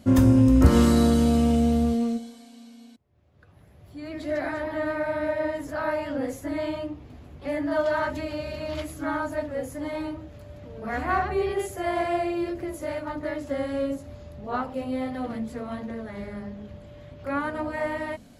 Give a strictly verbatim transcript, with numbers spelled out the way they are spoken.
Future editors, are you listening? In the lobby, smiles are glistening. We're happy to say you can save on Thursdays, walking in a winter wonderland. Gone away.